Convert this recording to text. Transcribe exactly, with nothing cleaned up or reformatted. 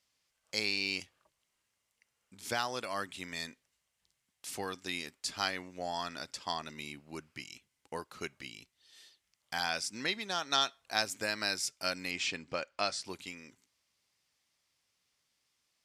a valid argument for the Taiwan autonomy would be, or could be, as maybe not not as them as a nation, but us looking